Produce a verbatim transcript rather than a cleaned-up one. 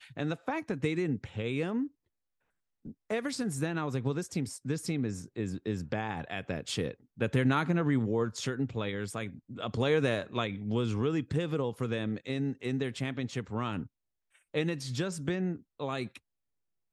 And the fact that they didn't pay him, ever since then, I was like, well, this team, this team is is is bad at that shit. That they're not going to reward certain players, like a player that like was really pivotal for them in in their championship run. And it's just been like